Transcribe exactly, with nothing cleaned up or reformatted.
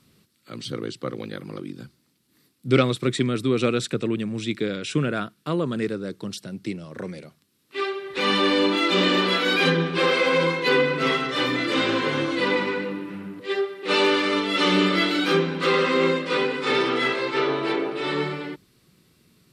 em serveix per guanyar-me la vida. Durant les pròximes dues hores, Catalunya Música sonarà a la manera de Constantino Romero.